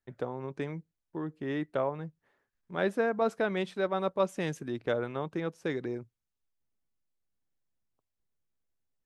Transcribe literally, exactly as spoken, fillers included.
Então não tem porquê e tal, né? Mas é basicamente levar na paciência ali, cara. Não tem outro segredo.